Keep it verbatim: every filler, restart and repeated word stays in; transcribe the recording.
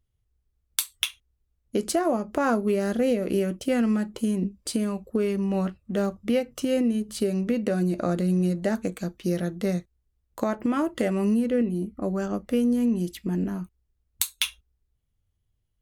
I cawa apar wiye aryo i otyeno matin ceng okwe mot dok dyek tye ni ceng bidonyo i ot i nge dakika pyera adek. Kot ma otemo ngido ni oweko pinye ngic manok.